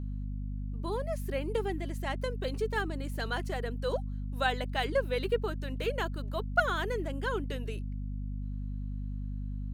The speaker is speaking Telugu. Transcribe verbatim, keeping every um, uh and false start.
బోనస్ రెండు వందల శాతం పెంచుతామనే సమాచారంతో వాళ్ళ కళ్ళు వెలిగిపోతుంటే నాకు గొప్ప ఆనందంగా ఉంటుంది.